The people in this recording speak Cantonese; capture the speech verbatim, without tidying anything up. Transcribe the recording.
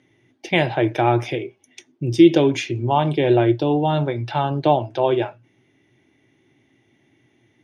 聽日係假期，唔知道荃灣嘅麗都灣泳灘多唔多人？